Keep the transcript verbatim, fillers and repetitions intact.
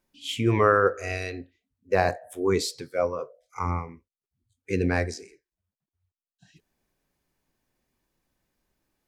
humor and that voice develop um, in the magazine.